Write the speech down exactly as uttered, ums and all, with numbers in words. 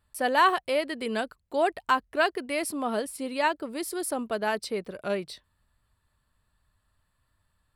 सलाह एद दीनक कोट आ क्रक देस महल सीरियाक विश्व सम्पदा क्षेत्र अछि।